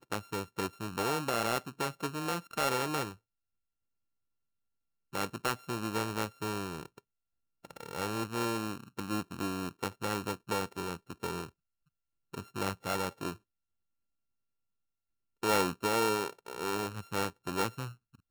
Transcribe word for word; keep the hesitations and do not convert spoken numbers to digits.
Assim, os preços bom, barato e tem as coisas mais caras, né, mano? Mas tipo assim, digamos assim, a nível de, de personalidade aqui, né, que tem esse mercado aqui. E aí, qual é o referente dessa?